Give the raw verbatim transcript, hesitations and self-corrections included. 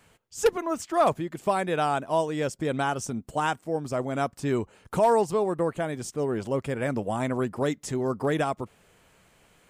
Sipping with Strofe. You could find it on all E S P N Madison platforms. I went up to Carlsville, where Door County Distillery is located, and the winery. Great tour, great opportunity.